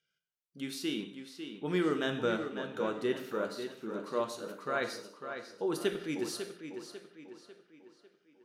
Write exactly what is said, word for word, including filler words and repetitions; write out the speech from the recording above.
You see, you see, when we remember what God did for us through the cross of Christ, what was typically the